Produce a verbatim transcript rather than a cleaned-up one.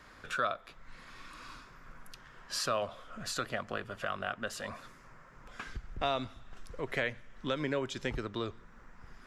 truck. So I still can't believe I found that missing. Um, okay, let me know what you think of the blue.